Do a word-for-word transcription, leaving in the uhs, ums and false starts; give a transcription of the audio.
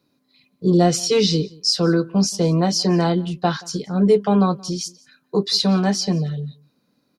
Il a siégé sur le conseil national du parti indépendantiste Option nationale.